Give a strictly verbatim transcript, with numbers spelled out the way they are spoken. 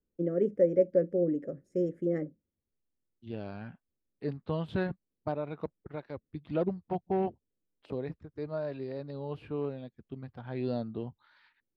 Minorista, directo al público. Sí, final. Ya. Entonces, para reco- recapitular un poco sobre este tema de la idea de negocio en la que tú me estás ayudando,